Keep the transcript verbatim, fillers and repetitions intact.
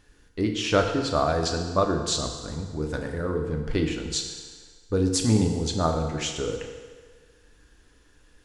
H shut his eyes and muttered something with an air of impatience, but its meaning was not understood.